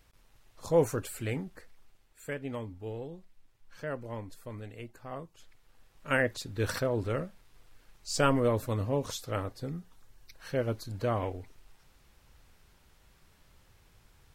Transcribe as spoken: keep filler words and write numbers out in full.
Govert Flink, Ferdinand Bol, Gerbrand van den Eekhout, Aart de Gelder, Samuel van Hoogstraten, Gerrit Douw.